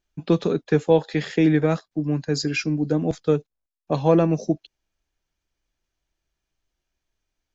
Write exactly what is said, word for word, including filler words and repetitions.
دو تا اتفاق که خیلی وقت بود منتظرشون بودم افتاد و حالمو خوب کرد.